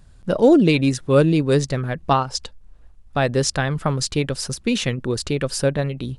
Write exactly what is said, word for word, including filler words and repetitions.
The old lady's worldly wisdom had passed, by this time from a state of suspicion to a state of certainty.